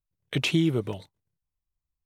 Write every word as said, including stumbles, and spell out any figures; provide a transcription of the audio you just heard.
achievable.